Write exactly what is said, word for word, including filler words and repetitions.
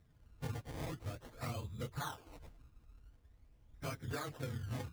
Control the car. Doctor Johnson.